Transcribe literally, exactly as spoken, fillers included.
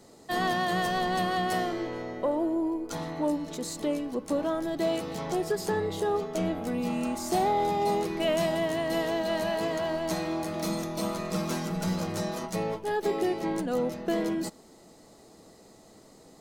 Oh, won't you stay? We'll put on a date. There's a sun show every second. Now the curtain opens.